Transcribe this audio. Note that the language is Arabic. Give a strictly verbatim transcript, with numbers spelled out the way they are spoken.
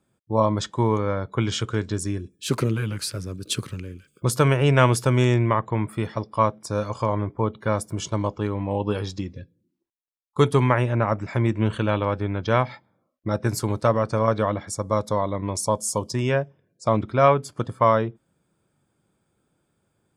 ومشكور كل الشكر الجزيل. شكرا لك أستاذ عبد، شكرا لك. مستمعينا مستمرين معكم في حلقات أخرى من بودكاست مش نمطي ومواضيع جديدة. كنتم معي أنا عبد الحميد من خلال راديو النجاح. ما تنسوا متابعة الراديو على حساباته على المنصات الصوتية ساوند كلاود، سبوتيفاي.